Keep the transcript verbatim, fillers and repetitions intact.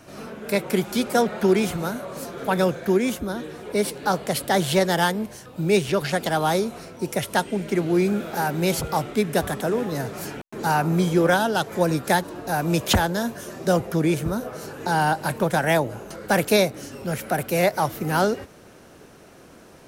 que critica el turisme, quan el turisme és el que està generant més llocs de treball i que està contribuint a més al P I B de Catalunya, a millorar la qualitat mitjana del turisme a, a tot arreu. Per què? Doncs perquè al final